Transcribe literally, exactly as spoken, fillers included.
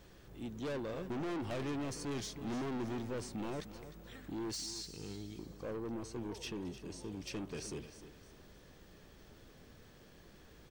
Իդեալը, նման հայրենասեր, նման նվիրված մարդ, ես կարող եմ ասել, որ չեն տեսել ու չեն տեսել։